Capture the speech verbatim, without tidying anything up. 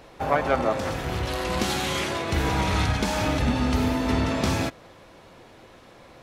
Highlander.